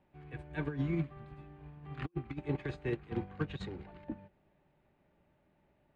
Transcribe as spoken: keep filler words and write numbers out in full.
if ever you would be interested in purchasing one.